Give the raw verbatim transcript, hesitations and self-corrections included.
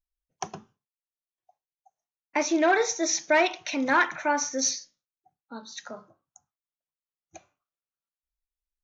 As you notice, the sprite cannot cross this obstacle.